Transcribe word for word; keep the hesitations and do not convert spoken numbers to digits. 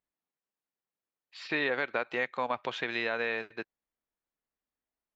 Sí, es verdad, tienes como más posibilidades de